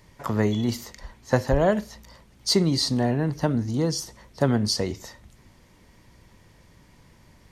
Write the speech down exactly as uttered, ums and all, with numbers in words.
Taqbaylit tatrart d tin yesnernan tamedyazt tamensayt.